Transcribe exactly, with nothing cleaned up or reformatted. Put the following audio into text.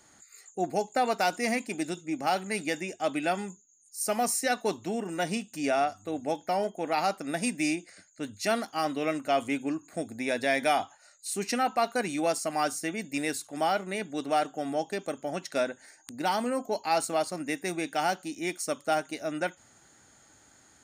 उपभोक्ता बताते हैं कि विद्युत विभाग ने यदि अविलंब समस्या को दूर नहीं किया तो उपभोक्ताओं को राहत नहीं दी तो जन आंदोलन का बिगुल फूंक दिया जाएगा। सूचना पाकर युवा समाज सेवी दिनेश कुमार ने बुधवार को मौके पर पहुंचकर ग्रामीणों को आश्वासन देते हुए कहा कि एक सप्ताह के अंदर